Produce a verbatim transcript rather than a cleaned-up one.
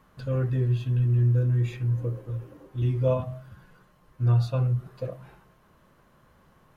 Third division in Indonesian football, Liga Nusantara.